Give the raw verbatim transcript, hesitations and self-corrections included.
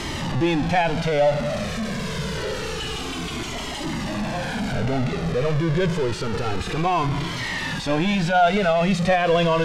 being tattletale. They don't, get, they don't do good for you sometimes. Come on. So he's, uh, you know, he's tattling on